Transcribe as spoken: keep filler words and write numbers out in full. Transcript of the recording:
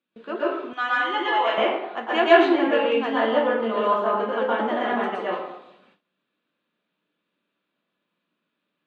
നല്ലപോലെ അത്യാവശ്യം നല്ല പ്രോട്ടീൻ ലോസ് ആവും. ഇത് കണ്ടാൽ തന്നെ മനസ്സിലാവും.